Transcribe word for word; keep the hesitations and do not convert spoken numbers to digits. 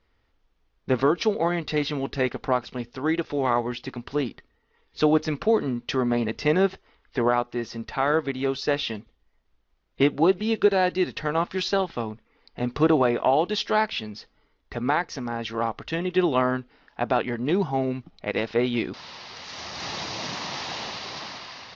The virtual orientation will take approximately three to four hours to complete, so it's important to remain attentive throughout this entire video session. It would be a good idea to turn off your cell phone and put away all distractions to maximize your opportunity to learn about your new home at F A U.